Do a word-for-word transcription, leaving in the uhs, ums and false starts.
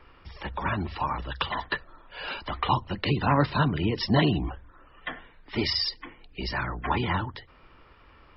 The grandfather clock. The clock that gave our family its name. This is our way out